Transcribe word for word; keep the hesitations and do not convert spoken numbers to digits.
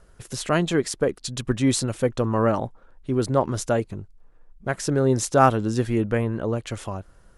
If the stranger expected to produce an effect on Morel, he was not mistaken. Maximilian started as if he had been electrified.